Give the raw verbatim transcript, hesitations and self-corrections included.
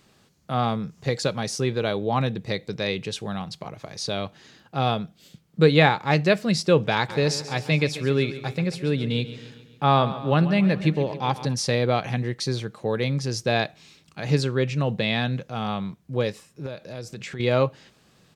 um, picks up my sleeve that I wanted to pick, but they just weren't on Spotify. So, um, but yeah, I definitely still back this. I think it's really, I think it's really unique. Um, one thing that people often say about Hendrix's recordings is that his original band, um, with the, as the trio,